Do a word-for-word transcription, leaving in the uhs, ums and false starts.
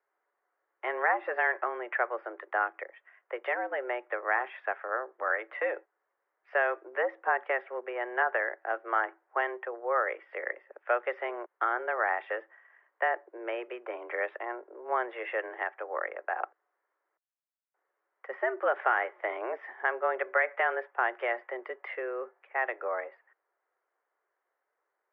And rashes aren't only troublesome to doctors. They generally make the rash sufferer worry too. So this podcast will be another of my When to Worry series, focusing on the rashes that may be dangerous and ones you shouldn't have to worry about. To simplify things, I'm going to break down this podcast into two categories.